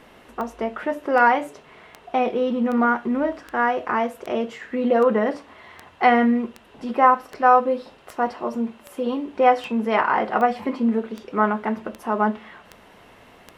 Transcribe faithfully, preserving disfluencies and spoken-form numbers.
aus der Crystallized L E, die Nummer null drei Iced Age Reloaded. Ähm, die gab es, glaube ich, zweitausendzehn. Der ist schon sehr alt, aber ich finde ihn wirklich immer noch ganz bezaubernd.